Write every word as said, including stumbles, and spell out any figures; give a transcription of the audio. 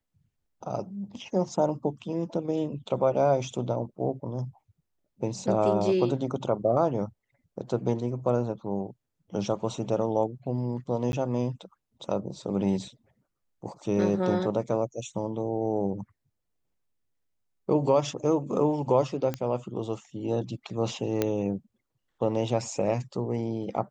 a descansar um pouquinho e também trabalhar, estudar um pouco, né? Pensar, quando eu Entendi. digo trabalho, eu também ligo, por exemplo, eu já considero logo como um planejamento, sabe, sobre isso, porque tem Aham. toda aquela questão do eu gosto, eu, eu gosto daquela filosofia de que você planeja certo e